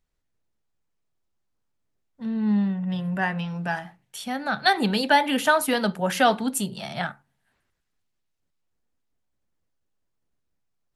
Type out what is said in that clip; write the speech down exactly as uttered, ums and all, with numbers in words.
嗯，明白明白。天呐，那你们一般这个商学院的博士要读几年呀？